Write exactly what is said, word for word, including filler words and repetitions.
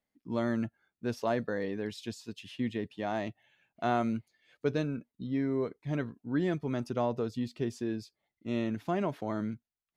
learn this library. There's just such a huge A P I. Um, but then you kind of re-implemented all those use cases in final form.